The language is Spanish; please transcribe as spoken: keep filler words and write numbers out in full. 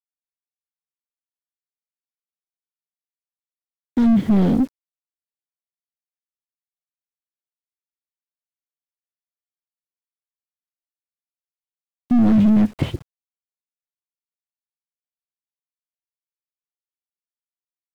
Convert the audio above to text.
Ujú. Imagínate.